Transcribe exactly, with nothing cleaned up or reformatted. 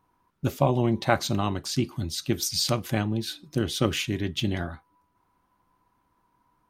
The following taxonomic sequence gives the subfamilies their associated genera.